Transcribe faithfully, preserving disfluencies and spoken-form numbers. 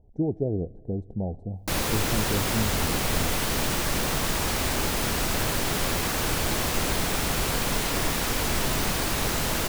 George Eliot Goes to Malta.